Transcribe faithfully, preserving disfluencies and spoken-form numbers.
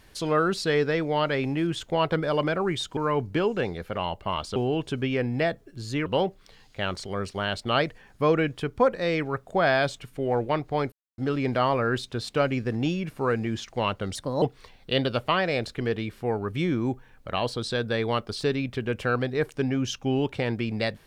Councilors say they want a new Squantum Elementary School building, if at all possible, to be a net zero. Councilors last night voted to put a request for one point five million dollars to study the need for a new Squantum school into the Finance Committee for review, but also said they want the city to determine if the new school can be net